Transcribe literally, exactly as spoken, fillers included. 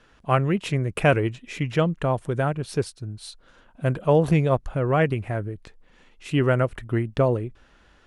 On reaching the carriage, she jumped off without assistance, and holding up her riding habit, she ran up to greet Dolly.